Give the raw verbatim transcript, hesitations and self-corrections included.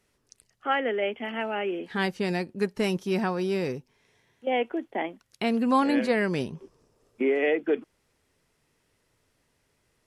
Hi, Lolita. How are you? Hi, Fiona. Good, thank you. How are you? Yeah, good, thanks. And good morning, yeah. Jeremy. Yeah, good.